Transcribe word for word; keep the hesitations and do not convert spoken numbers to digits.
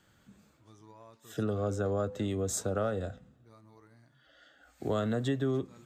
في الغزوات والسرايا. ونجد